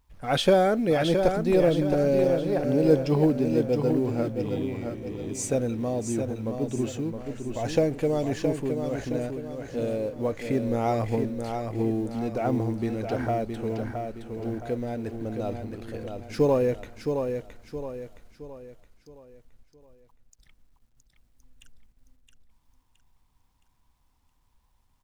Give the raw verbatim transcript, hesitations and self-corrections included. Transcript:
عشان يعني تقديرا يعني للجهود اللي بذلوها بالسنة الماضية وهم بيدرسوا، وعشان كمان يشوفوا إنه إحنا واقفين معاهم وبندعمهم بنجاحاتهم وكمان نتمنى لهم الخير. شو رأيك؟ شو رأيك؟ شو رأيك؟ شو رأيك؟ شو رأيك؟ شو رأيك؟